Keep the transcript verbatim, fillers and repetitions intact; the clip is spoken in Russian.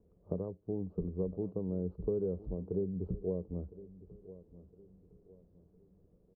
Рапунцель. Запутанная история смотреть бесплатно.